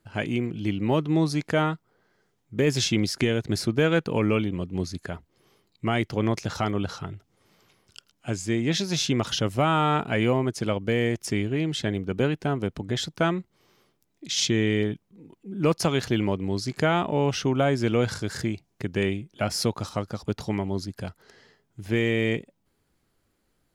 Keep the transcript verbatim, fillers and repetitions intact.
האם ללמוד מוזיקה באיזושהי מסגרת מסודרת או לא ללמוד מוזיקה. מה היתרונות לכאן או לכאן. אז יש איזושהי מחשבה היום אצל הרבה צעירים שאני מדבר איתם ופוגש אותם, שלא צריך ללמוד מוזיקה, או שאולי זה לא הכרחי כדי לעסוק אחר כך בתחום המוזיקה.